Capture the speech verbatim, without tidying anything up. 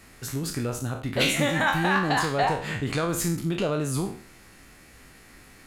es losgelassen habe, die ganzen Ideen und so weiter. Ich glaube, es sind mittlerweile so